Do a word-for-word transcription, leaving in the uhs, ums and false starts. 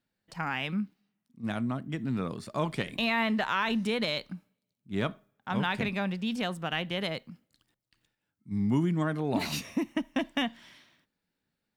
time. No, I'm not getting into those. Okay. And I did it. Yep. I'm okay. not going to go into details, but I did it. Moving right along.